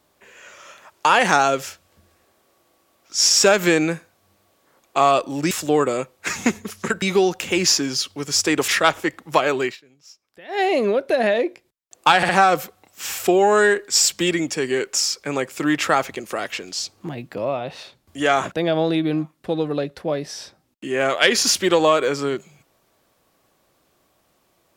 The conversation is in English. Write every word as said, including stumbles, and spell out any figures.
I have seven uh, leave Florida for legal cases with a state of traffic violations. Dang, what the heck? I have four speeding tickets and like three traffic infractions. My gosh. Yeah. I think I've only been pulled over like twice. Yeah, I used to speed a lot as a